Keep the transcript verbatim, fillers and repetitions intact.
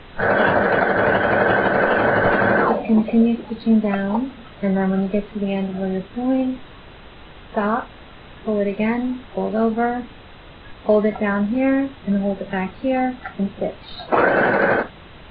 Continue stitching down, and then when you get to the end of where you're pulling, stop, pull it again, fold over, hold it down here, and hold it back here, and stitch.